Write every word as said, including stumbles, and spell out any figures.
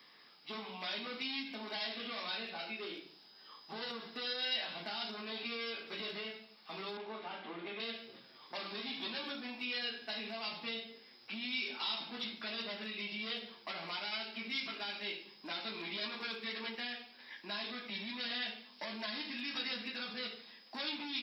जो माइनॉरिटी समुदाय के जो हमारे साथी थे वो उससे हताश होने की वजह से हम लोगों को साथ छोड़ के गए। और मेरी विनम्र विनती है तारिक साहब आपसे कि आप कुछ कड़े फैसले लीजिए और हमारा किसी प्रकार से ना तो मीडिया में कोई स्टेटमेंट है, ना ही कोई टीवी में है और ना ही दिल्ली प्रदेश की तरफ से कोई भी